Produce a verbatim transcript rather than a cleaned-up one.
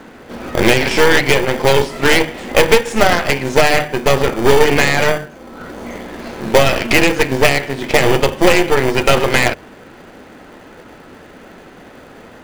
And make sure you're getting a close three. If it's not exact, it doesn't really matter. But get as exact as you can. With the flavorings, it doesn't matter.